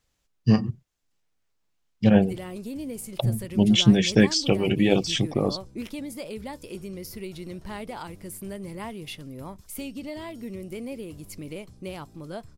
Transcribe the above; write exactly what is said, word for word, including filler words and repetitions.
Hı. Yani Üretilen yeni nesil bunun dışında tasarımcılar işte neden bu ekstra böyle bir dengeyi yaratıcılık lazım. yitiriyor? Ülkemizde evlat edinme sürecinin perde arkasında neler yaşanıyor? Sevgililer gününde nereye gitmeli, ne yapmalı?